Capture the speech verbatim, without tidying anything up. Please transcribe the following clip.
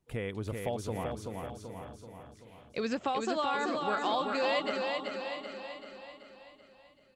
Okay, it was a false alarm. It was a false alarm. It was a false alarm. We're all good.